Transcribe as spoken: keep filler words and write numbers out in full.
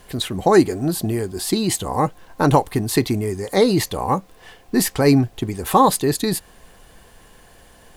Hopkins from Huygens near the C star and Hopkins City near the A star, this claim to be the fastest is